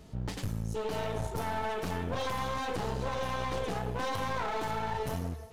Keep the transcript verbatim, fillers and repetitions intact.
So let's ride and ride and ride and ride.